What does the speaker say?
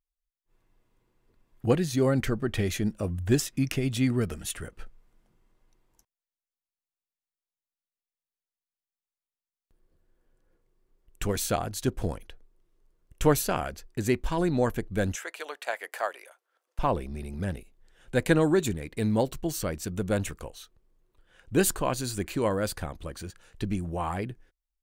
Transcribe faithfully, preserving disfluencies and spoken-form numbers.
What is your interpretation of this E K G rhythm strip? Torsades de Pointe. Torsades is a polymorphic ventricular tachycardia, poly meaning many, that can originate in multiple sites of the ventricles. This causes the Q R S complexes to be wide,